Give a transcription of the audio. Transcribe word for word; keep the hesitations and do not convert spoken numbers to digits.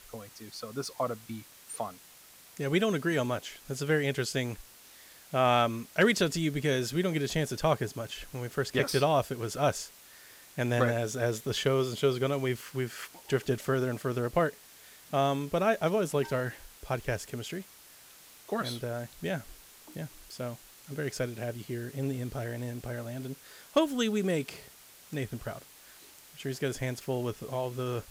going to. So this ought to be fun. Yeah, we don't agree on much. That's a very interesting. Um, I reached out to you because we don't get a chance to talk as much. When we first kicked yes. it off, it was us. And then right. as as the shows and shows have gone on, we've we've drifted further and further apart. Um, but I, I've always liked our podcast chemistry. Of course. And uh, yeah, yeah. So I'm very excited to have you here in the Empire and in Empire Land. And hopefully we make Nathan proud. I'm sure he's got his hands full with all the